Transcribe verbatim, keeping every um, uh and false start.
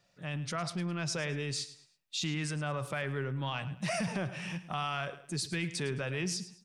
And trust me when I say this, she is another favorite of mine uh, to speak to, that is.